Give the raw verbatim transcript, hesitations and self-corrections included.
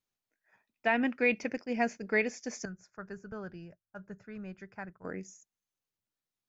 Diamond grade typically has the greatest distance for visibility of the three major categories.